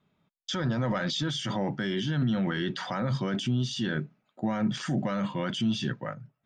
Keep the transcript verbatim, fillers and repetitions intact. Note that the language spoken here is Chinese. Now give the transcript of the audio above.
这年的晚些时候被任命为团和军械官副官和军械官。